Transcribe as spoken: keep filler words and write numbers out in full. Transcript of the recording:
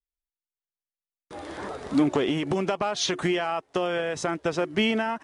Dunque, i Bundabash qui a Torre Santa Sabina